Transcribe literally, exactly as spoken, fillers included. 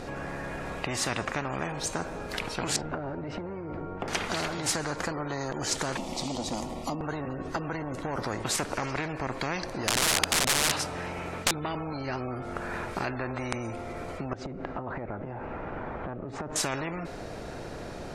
Disadatkan oleh Ustaz. Ustaz uh, di sini uh, disadatkan oleh Ustaz Amrin Amrin Portoy. Ustaz Amrin Portoy ya adalah imam yang ada di Masjid Al Khairat ya. Dan Ustaz Salim